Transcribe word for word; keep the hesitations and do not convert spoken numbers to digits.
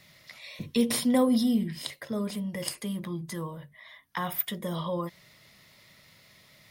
It's no use closing the stable door after the horse.